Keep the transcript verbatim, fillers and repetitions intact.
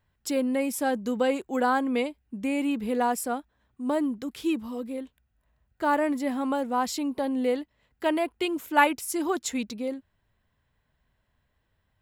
चेन्नईसँ Dubai उड़ानमे देरी भेलासँ मन दुखी भऽ गेल कारण जे हमर वाशिंगटन लेल कनेक्टिंग फ्लाइट सेहो छूटि गेल।